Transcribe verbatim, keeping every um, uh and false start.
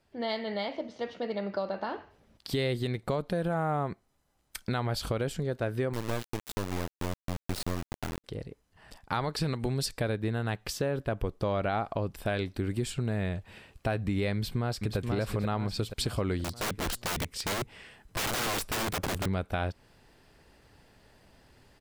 Ναι, ναι, ναι, θα επιστρέψουμε δυναμικότατα. Και γενικότερα να μας χωρέσουν για τα δύο μηνές. Άμα ξαναμπούμε σε καραντίνα, να ξέρετε από τώρα ότι θα λειτουργήσουν τα ντι εμς μας και τα τηλέφωνά μας ως ψυχολογική υποστήριξη. Μπορείτε να στείλετε τα προβλήματά